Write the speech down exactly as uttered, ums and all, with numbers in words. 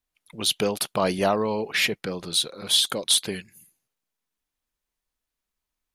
was built by Yarrow Shipbuilders of Scotstoun.